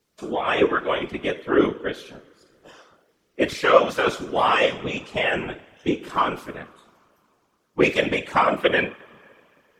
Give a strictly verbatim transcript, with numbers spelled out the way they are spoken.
It's why we're going to get through, Christians. It shows us why we can be confident. We can be confident